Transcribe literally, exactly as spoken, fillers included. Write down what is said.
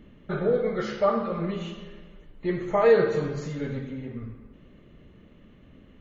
Den Bogen gespannt und mich dem Pfeil zum Ziel gegeben.